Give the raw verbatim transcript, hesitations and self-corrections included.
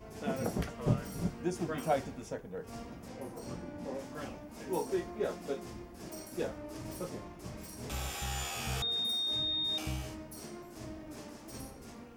Satisfied. This would ground. Be tied to the secondary. Or, or, or ground. Well, they, yeah, but yeah, okay.